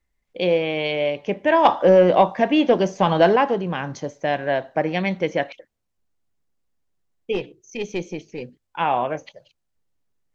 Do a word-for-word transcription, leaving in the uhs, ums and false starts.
eh, che però eh, ho capito che sono dal lato di Manchester, praticamente si accede. Sì, sì, sì, sì, sì, a ovest.